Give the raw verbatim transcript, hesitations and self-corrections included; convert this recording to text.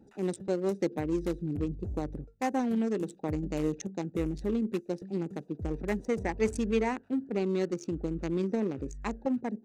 en los Juegos de París dos mil veinticuatro. Cada uno de los cuarenta y ocho campeones olímpicos en la capital francesa recibirá un premio de cincuenta mil dólares a compartir